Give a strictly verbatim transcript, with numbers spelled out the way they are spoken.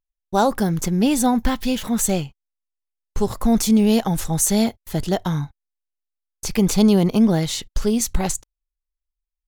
Welcome to Maison Papier Français. Pour continuer en français, faites le un. To continue in English, please press